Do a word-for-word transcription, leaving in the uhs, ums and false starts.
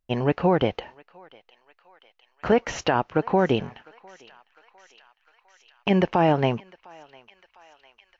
In recorded. Click Stop Recording. In the file name